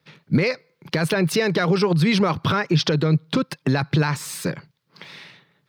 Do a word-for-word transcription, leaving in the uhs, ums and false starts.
Mais, qu'à cela ne tienne, car aujourd'hui, je me reprends et je te donne toute la place.